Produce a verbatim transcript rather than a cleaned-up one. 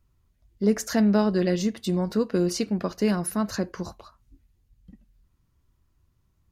L'extrême bord de la jupe du manteau peut aussi comporter un fin trait pourpre.